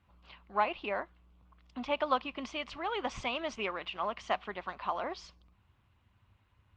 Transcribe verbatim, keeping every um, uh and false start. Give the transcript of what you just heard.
right here and take a look. You can see it's really the same as the original except for different colors.